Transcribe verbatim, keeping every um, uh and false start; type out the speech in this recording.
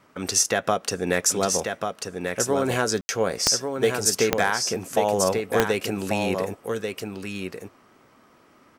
to step up to the next level. Step up to the next Everyone level. has a choice. Everyone they has can stay choice. back and follow, they or they can lead, and, or they can lead. And